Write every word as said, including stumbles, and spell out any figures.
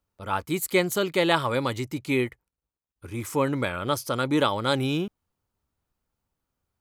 रातींच cancel केल्या हांवें म्हाजी तिकेट. रिफंड मेळनासतनाबी रावना न्ही?